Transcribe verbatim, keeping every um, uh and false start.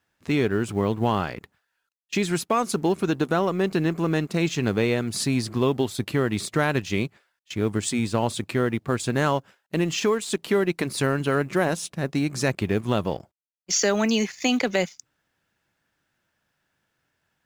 theaters worldwide. She's responsible for the development and implementation of A M C's global security strategy. She oversees all security personnel and ensures security concerns are addressed at the executive level. So when you think of a